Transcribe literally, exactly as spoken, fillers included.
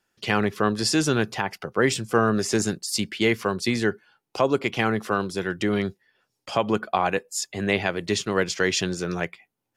accounting firms. This isn't a tax preparation firm. This isn't C P A firms. These are public accounting firms that are doing public audits, and they have additional registrations and like